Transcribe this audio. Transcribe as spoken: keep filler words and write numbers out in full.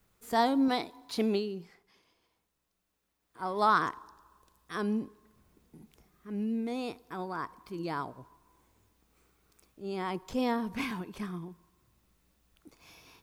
So much to me, a lot. I'm, I meant a lot to y'all. Yeah, I care about y'all.